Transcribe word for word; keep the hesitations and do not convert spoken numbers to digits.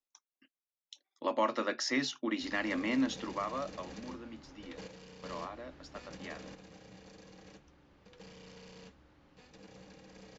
La porta d'accés originàriament es trobava al mur de migdia, però ara està tapiada.